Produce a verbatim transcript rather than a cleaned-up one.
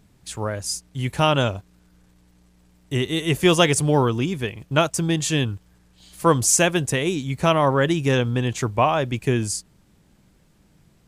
rest, you kind of it, it feels like it's more relieving. Not to mention from seven to eight, you kind of already get a miniature bye because